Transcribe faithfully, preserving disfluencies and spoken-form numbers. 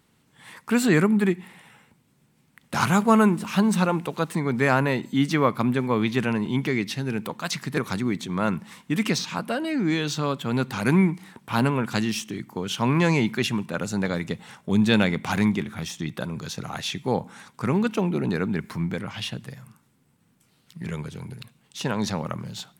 그래서 여러분들이 나라고 하는 한 사람 똑같은 거 내 안에 이지와 감정과 의지라는 인격의 채널은 똑같이 그대로 가지고 있지만 이렇게 사단에 의해서 전혀 다른 반응을 가질 수도 있고 성령의 이끄심을 따라서 내가 이렇게 온전하게 바른 길을 갈 수도 있다는 것을 아시고 그런 것 정도는 여러분들이 분별을 하셔야 돼요. 이런 것 정도는 신앙생활하면서